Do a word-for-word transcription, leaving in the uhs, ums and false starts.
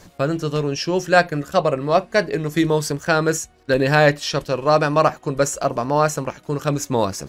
فننتظر ونشوف. لكن الخبر المؤكد انه في موسم خامس لنهاية الشابتر الرابع، ما راح يكون بس اربع مواسم، راح يكون خمس مواسم.